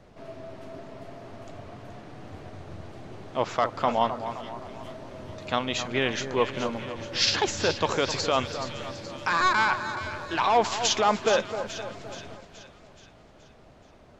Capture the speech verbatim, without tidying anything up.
Oh fuck, come on. Ich kann doch nicht schon wieder die Spur aufgenommen. Scheiße, doch hört sich so an. Ah! Lauf, Schlampe!